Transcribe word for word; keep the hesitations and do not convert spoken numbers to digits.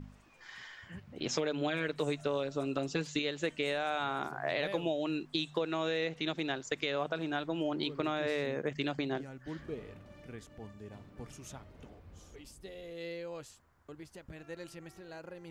y sobre muertos y todo eso. Entonces sí, él se queda, era como un ícono de Destino Final, se quedó hasta el final como un ícono de Destino Final. Y al volver responderán por sus actos. Viste, os volviste a perder el semestre en la Remi.